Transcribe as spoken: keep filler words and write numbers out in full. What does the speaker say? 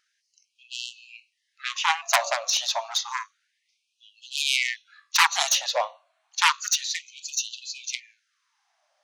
每天早上起床的时候，叫自己起床，叫自己说服自己就是一件